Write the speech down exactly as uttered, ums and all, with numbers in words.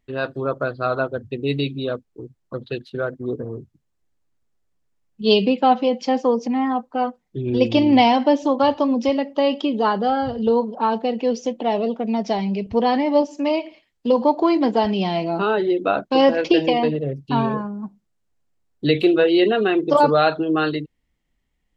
यार पूरा पैसा आधा करके दे देगी आपको, सबसे अच्छी बात ये रहेगी। ये भी काफी अच्छा सोचना है आपका। लेकिन हम्म। नया बस होगा तो मुझे लगता है कि ज्यादा लोग आकर के उससे ट्रेवल करना चाहेंगे। पुराने बस में लोगों को ही मजा नहीं आएगा। हाँ ये बात तो पर खैर ठीक कहीं है। कहीं रहती है। हाँ। लेकिन वही है ना मैम, की तो आप। शुरुआत में मान लीजिए